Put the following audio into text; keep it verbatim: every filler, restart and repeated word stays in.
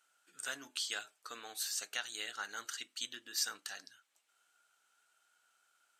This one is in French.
Vanoukia commence sa carrière à l'Intrépide de Sainte-Anne.